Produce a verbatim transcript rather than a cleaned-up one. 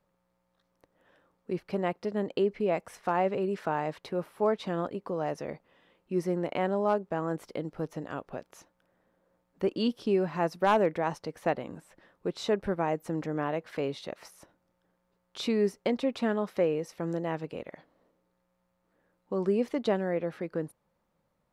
We've connected an A P X five eighty-five to a four channel equalizer using the analog balanced inputs and outputs. The E Q has rather drastic settings, which should provide some dramatic phase shifts. Choose Interchannel Phase from the navigator. We'll leave the generator frequency